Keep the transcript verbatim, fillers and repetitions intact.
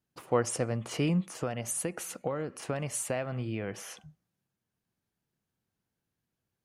for seventeen, twenty-six, or twenty-seven years.